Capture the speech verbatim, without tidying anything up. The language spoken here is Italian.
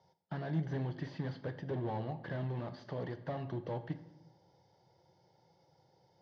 Analizza i moltissimi aspetti dell'uomo creando una storia tanto utopica